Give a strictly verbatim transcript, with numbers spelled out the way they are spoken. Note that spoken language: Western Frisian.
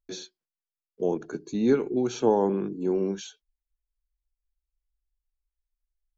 oant kertier oer sânen jûns.